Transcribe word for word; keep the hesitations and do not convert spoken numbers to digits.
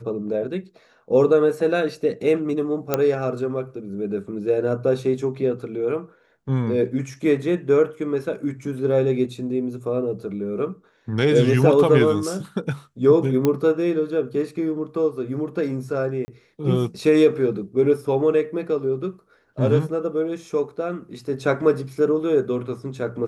yapalım derdik. Orada mesela işte en minimum parayı harcamaktı bizim hedefimiz. Yani hatta şeyi çok iyi hatırlıyorum. Hmm. üç gece dört gün mesela üç yüz lirayla geçindiğimizi falan hatırlıyorum. Neydi? E, mesela o Yumurta mı yediniz? zamanlar yok, Ne? yumurta değil hocam. Keşke yumurta olsa. Yumurta insani. Evet. Biz şey yapıyorduk. Böyle somon ekmek alıyorduk. Hı hı. Arasına da böyle şoktan işte çakma cipsler oluyor ya, Doritos'un çakması.